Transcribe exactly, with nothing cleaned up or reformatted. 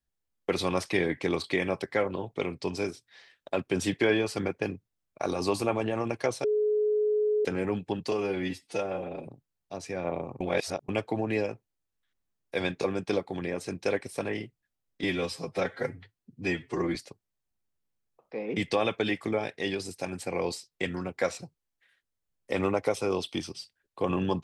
personas que, que los quieren atacar, ¿no? Pero entonces, al principio ellos se meten a las dos de la mañana a una casa, tener un punto de vista hacia como esa, una comunidad, eventualmente la comunidad se entera que están ahí y los atacan de improviso. Y Ok. toda la película ellos están encerrados en una casa, en una casa de dos pisos, con un montón